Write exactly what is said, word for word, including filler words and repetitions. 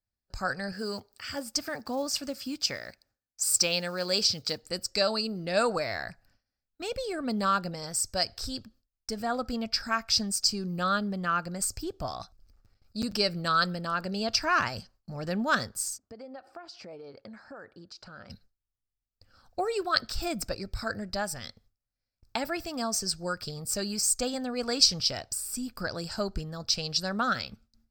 partner who has different goals for the future. Stay in a relationship that's going nowhere. Maybe you're monogamous, but keep developing attractions to non-monogamous people. You give non-monogamy a try more than once, but end up frustrated and hurt each time. Or you want kids, but your partner doesn't. Everything else is working, so you stay in the relationship, secretly hoping they'll change their mind.